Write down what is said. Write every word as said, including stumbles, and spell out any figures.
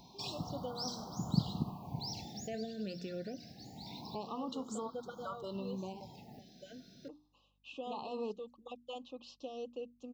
Devam. Devam ediyorum. E, ama çok zor benim de. Şu an ya evet. okumaktan çok şikayet ettim.